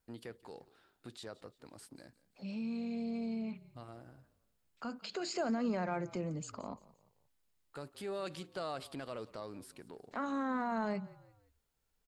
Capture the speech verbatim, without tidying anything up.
に結構ぶち当たってますね。へえ。はい。楽器としては何やられてるんですか？楽器はギター弾きながら歌うんですけど、ああー、